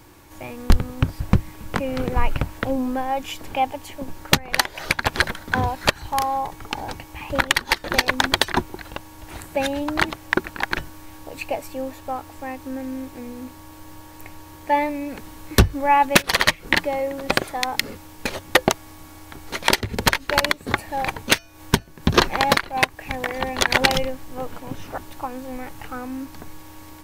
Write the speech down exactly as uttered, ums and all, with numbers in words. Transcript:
things who like all merge together to create like a car, like a paper thin thing, which gets the Allspark fragment, and then Ravage goes to goes to aircraft carrier, and a load of Vulcan Constructicons and that come.